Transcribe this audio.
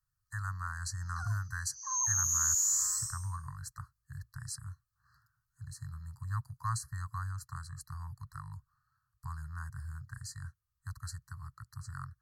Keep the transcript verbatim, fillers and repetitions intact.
elämää ja siinä on hyönteiselämää ja sitä luonnollista yhteisöä. Eli siinä on niin kuin joku kasvi, joka on jostain syystä houkutellut paljon näitä hyönteisiä, jotka sitten vaikka tosiaan